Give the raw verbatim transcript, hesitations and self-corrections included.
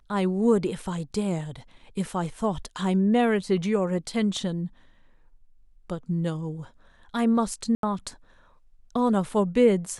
I would if I dared, if I thought I merited your attention. But no, I must not. Honor forbids.